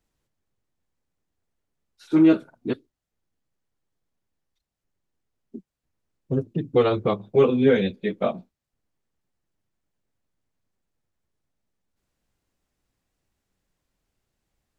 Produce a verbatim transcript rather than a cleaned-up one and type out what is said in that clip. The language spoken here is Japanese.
人にやって、これ結構なんか心強いねっていうか、